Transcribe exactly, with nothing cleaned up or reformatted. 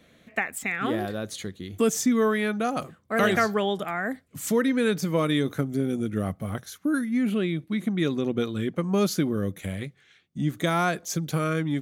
that sound. Yeah, that's tricky. Let's see where we end up. Or like right. a rolled R. forty minutes of audio comes in in the Dropbox. We're usually, we can be a little bit late, but mostly we're okay. You've got some time. You've